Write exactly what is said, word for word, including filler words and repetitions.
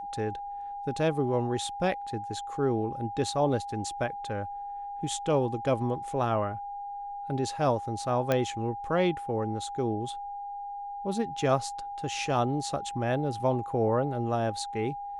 that everyone respected this cruel and dishonest inspector who stole the government flour, and his health and salvation were prayed for in the schools. Was it just to shun such men as Von Koren and Laevsky,